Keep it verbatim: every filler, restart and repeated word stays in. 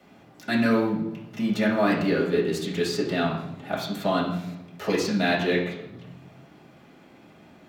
I know the general idea of it is to just sit down, have some fun, play some Magic,